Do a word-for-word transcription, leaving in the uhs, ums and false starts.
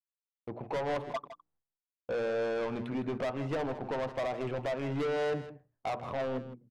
Donc on commence par, euh, on est tous les deux parisiens, donc on commence par la région parisienne. Après, on